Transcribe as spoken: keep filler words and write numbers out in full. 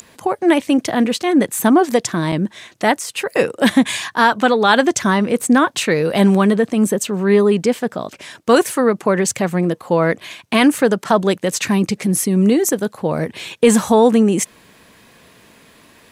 important, I think, to understand that some of the time that's true, uh, but a lot of the time it's not true. And one of the things that's really difficult, both for reporters covering the court and for the public that's trying to consume news of the court, is holding these